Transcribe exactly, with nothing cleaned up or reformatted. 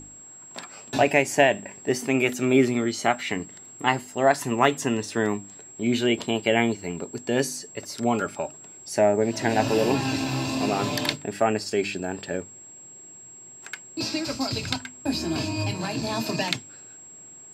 Like I said, this thing gets amazing reception. I have fluorescent lights in this room. Usually you can't get anything, but with this, it's wonderful. So let me turn it up a little. Hold on. Let me find a station then too. Clear to partly personal, and right now for back.